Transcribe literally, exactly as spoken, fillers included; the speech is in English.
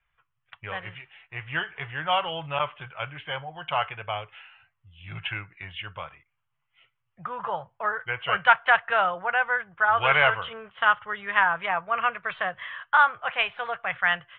You know, if you if you're if you're not old enough to understand what we're talking about, YouTube is your buddy. Google or That's right. or DuckDuckGo, whatever browser whatever. searching software you have. Yeah, one hundred percent. Um, okay, so look, my friend,